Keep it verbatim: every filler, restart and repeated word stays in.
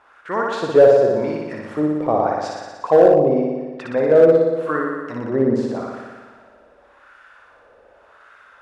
George suggested meat and fruit pies, cold meat, tomatoes, fruit, and green stuff.